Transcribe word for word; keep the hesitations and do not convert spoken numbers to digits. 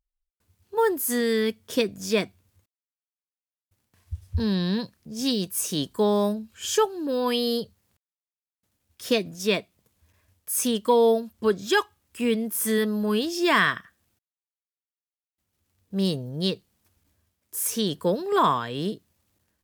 蚊子吸熱。五以辭公兄妹。吸熱，辭公不欲君之妹也。明日，辭公來。